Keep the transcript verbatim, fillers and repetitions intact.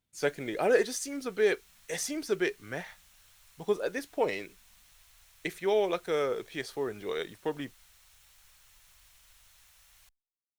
Secondly, I don't, it just seems a bit. It seems a bit meh, because at this point, if you're like a P S four enjoyer, you've probably